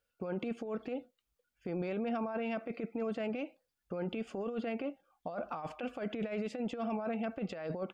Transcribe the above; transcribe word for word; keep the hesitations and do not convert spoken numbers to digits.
Twenty four थे, female में हमारे यहाँ पे कितने हो जाएंगे, ट्वेंटी फोर हो जाएंगे। और आफ्टर फर्टिलाइजेशन जो हमारे यहाँ पे जायगोट